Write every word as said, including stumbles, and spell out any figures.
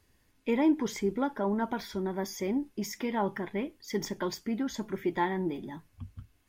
Era impossible que una persona decent isquera al carrer sense que els pillos s'aprofitaren d'ella.